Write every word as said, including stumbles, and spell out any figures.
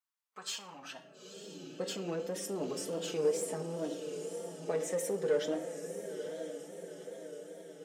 Почему же? Почему это снова случилось со мной? Пальцы судорожно